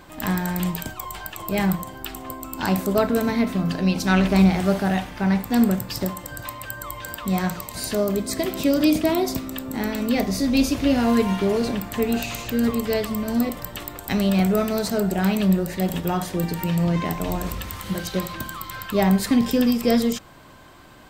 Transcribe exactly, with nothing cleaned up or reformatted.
And yeah, I forgot to wear my headphones. I mean, it's not like I ever connect them, but still. Yeah, so we're just gonna kill these guys. And yeah, this is basically how it goes. I'm pretty sure you guys know it. I mean, everyone knows how grinding looks like Blox Fruits if you know it at all. But still, yeah, I'm just gonna kill these guys with